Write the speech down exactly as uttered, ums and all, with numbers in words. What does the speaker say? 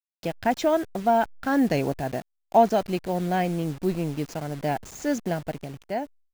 qachon va qanday o'tadi? Ozodlik onlaynning bugungi sonida siz bilan birgalikda